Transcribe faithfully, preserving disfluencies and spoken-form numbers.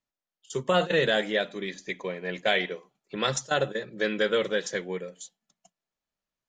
Su padre era guía turístico en El Cairo y más tarde vendedor de seguros.